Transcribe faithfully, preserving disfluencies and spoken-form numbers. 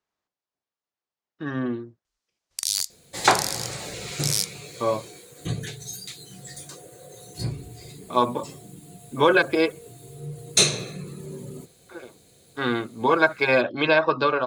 إمم. آه. آه ب باقول لك إيه إمم، باقول لك مين هياخد دوري